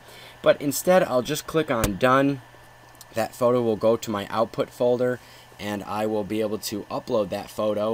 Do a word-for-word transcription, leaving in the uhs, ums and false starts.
But instead, I'll just click on Done. That photo will go to my output folder, and I will be able to upload that photo.